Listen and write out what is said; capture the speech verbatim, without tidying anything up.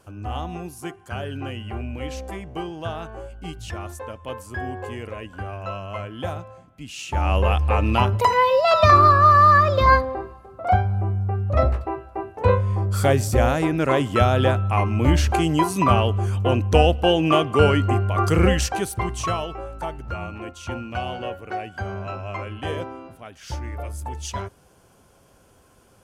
Она музыкальною мышкой была и часто под звуки рояля пищала она. Тра-ля-ля-ля. Хозяин рояля о мышке не знал. Он топал ногой и по крышке стучал, когда начинала в рояле фальшиво звучать.